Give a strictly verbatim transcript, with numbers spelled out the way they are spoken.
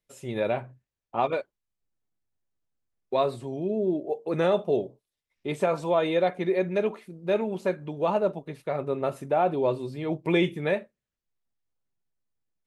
Assim, né? Era? Ave- O azul. o- o- Não, pô. Esse azul aí era aquele. é, Não era o, que- não era o set do guarda, porque ele ficava andando na cidade, o azulzinho, o plate, né?